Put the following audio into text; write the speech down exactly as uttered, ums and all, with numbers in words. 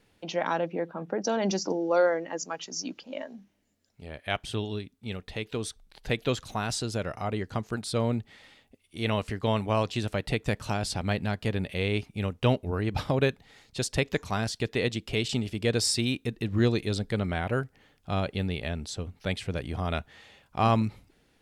venture out of your comfort zone and just learn as much as you can. Yeah, absolutely. You know, take those take those classes that are out of your comfort zone. You know, if you're going, well, geez, if I take that class, I might not get an A. You know, don't worry about it. Just take the class, get the education. If you get a C, it, it really isn't going to matter uh, in the end. So thanks for that, Johanna. Um,